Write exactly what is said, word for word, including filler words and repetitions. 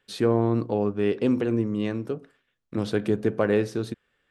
o de emprendimiento. No sé qué te parece o si